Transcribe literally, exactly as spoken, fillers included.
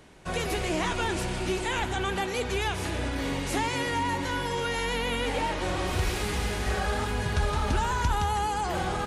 Into the heavens, the earth, and underneath the earth. Say, let the wind blow.